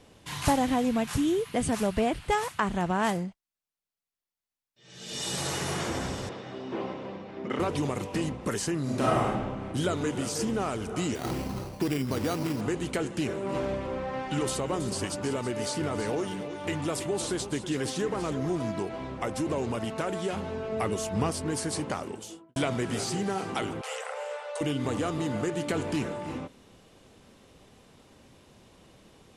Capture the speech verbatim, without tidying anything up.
Per a Ràdio Martí, la Sabloberta a Raval. Radio Martí presenta La Medicina al Día con el Miami Medical Team. Los avances de la medicina de hoy en las voces de quienes llevan al mundo ayuda humanitaria a los más necesitados. La Medicina al Día con el Miami Medical Team.